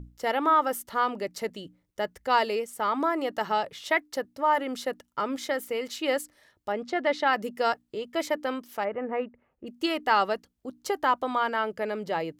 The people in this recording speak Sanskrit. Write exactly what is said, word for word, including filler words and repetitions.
चरमावस्थां गच्छति, तत्काले सामान्यतः षट्चत्वारिंशत् अंश सेल्सियस् पञ्चदशाधिक एकशतं फैरन्हैट् इत्येतावत् उच्चतापमानाङ्कनं जायते।